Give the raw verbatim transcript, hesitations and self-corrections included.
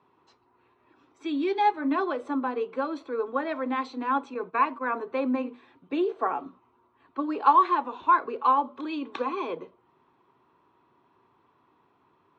See, you never know what somebody goes through and whatever nationality or background that they may be from. But we all have a heart. We all bleed red.